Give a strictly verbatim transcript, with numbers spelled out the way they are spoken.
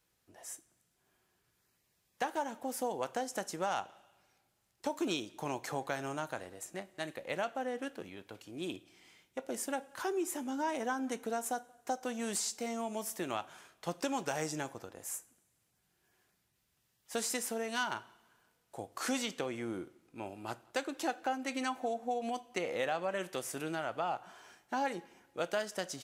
んです。だからこそ私たちは特にこの教会の中でですね、何か選ばれるという時にやっぱりそれは神様が選んでくださったという視点を持つというのはとっても大事なことです。そしてそれがこうくじというもう全く客観的な方法を持って選ばれるとするならば、やはり私たち一